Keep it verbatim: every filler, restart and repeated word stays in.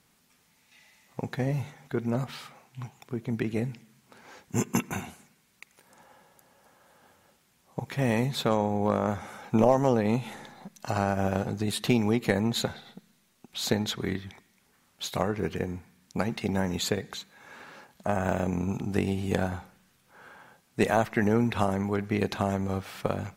Okay, good enough. We can begin. Okay, so uh, normally uh, these teen weekends, since we started in nineteen ninety-six, um, the uh, the afternoon time would be a time of uh,